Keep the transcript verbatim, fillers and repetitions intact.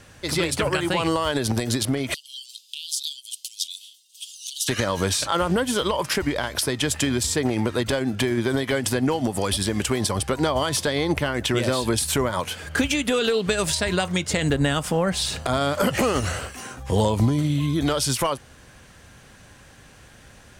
It's, it's not really one-liners and things, it's me... Elvis. And I've noticed a lot of tribute acts, they just do the singing, but they don't do, then they go into their normal voices in between songs. But no, I stay in character yes. as Elvis throughout. Could you do a little bit of, say, Love Me Tender now for us? Uh, love me... No, it's as far as...